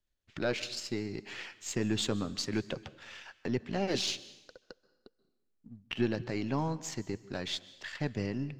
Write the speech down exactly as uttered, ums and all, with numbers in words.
Plage, c'est, c'est le summum, c'est le top. Les plages de la Thaïlande, c'est des plages très belles,